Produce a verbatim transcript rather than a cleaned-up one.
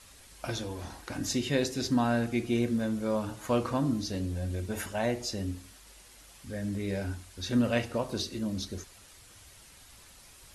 Also ganz sicher ist es mal gegeben, wenn wir vollkommen sind, wenn wir befreit sind, wenn wir das Himmelreich Gottes in uns gefunden haben.